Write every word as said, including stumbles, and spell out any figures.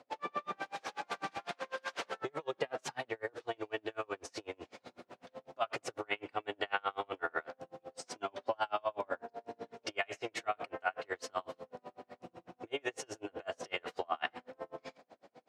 You ever looked outside your airplane window and seen buckets of rain coming down, or a snowplow, or de-icing truck, and thought to yourself, maybe this isn't the best day to fly?